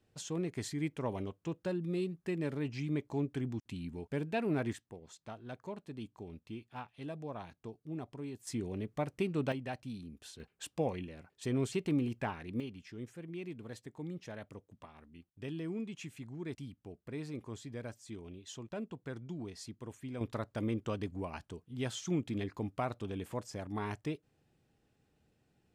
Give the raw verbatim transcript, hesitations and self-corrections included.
persone che si ritrovano totalmente nel regime contributivo. Per dare una risposta, la Corte dei Conti ha elaborato una proiezione partendo dai dati I N P S. Spoiler: se non siete militari, medici o infermieri dovreste cominciare a preoccuparvi. Delle undici figure tipo prese in considerazione, soltanto per due si profila un trattamento adeguato: gli assunti nel comparto delle forze armate